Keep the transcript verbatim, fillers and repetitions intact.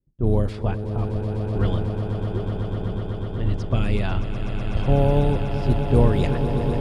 door flat top grilling. And it's by uh, Paul Sidoriak.